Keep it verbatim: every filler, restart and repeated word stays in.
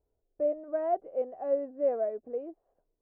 Bin red in O zero, please.